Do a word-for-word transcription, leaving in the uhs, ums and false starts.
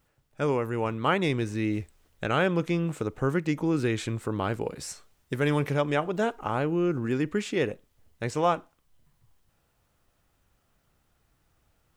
Hello everyone, my name is Z, and I am looking for the perfect equalization for my voice. If anyone could help me out with that, I would really appreciate it. Thanks a lot.